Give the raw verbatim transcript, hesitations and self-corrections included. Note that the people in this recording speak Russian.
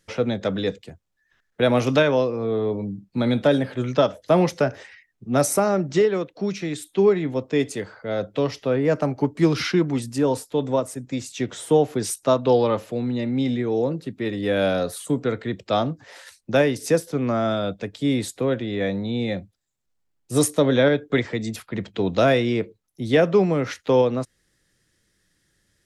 волшебной таблетки. Прям ожидаю э, моментальных результатов. Потому что на самом деле вот куча историй вот этих, э, то, что я там купил шибу, сделал сто двадцать тысяч иксов из ста долларов, а у меня миллион, теперь я супер криптан. Да, естественно, такие истории, они заставляют приходить в крипту, да, и я думаю, что на